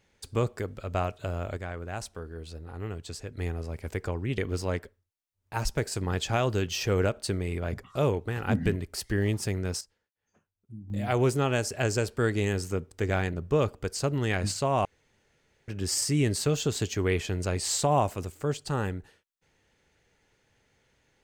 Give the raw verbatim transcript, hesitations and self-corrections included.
book about uh, a guy with Asperger's, and I don't know, it just hit me, and I was like, I think I'll read it. It was like aspects of my childhood showed up to me, like, oh man, I've been experiencing this. I was not as as Aspergian as the the guy in the book, but suddenly I saw to see in social situations, I saw for the first time